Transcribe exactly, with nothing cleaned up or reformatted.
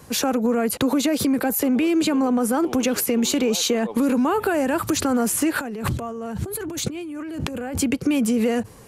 шаргурать. Тухожа химикатсем бейм жамламазан пучаксем шереще. Вырма кайрах пышланасы халех пала. Унзыр бушнен юрле тыра тибет медиве.